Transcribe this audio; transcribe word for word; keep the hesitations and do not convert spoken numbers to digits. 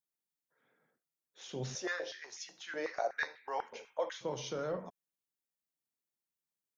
Son siège est situé à Begbroke, Oxfordshire.